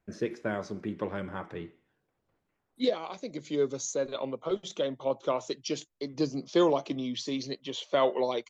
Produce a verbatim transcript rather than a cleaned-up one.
six thousand people home happy. Yeah, I think a few of us said it on the post-game podcast. It just it doesn't feel like a new season. It just felt like